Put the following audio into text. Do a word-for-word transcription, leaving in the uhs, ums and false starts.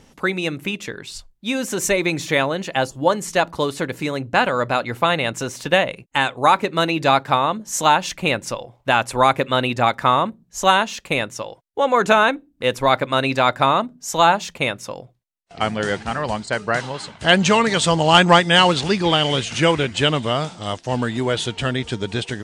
Premium features. Use the Savings Challenge as one step closer to feeling better about your finances today at rocketmoney.com slash cancel. That's rocketmoney.com slash cancel. One more time, it's rocketmoney.com slash cancel. I'm Larry O'Connor alongside Brian Wilson. And joining us on the line right now is legal analyst Joe diGenova, a former U S attorney to the District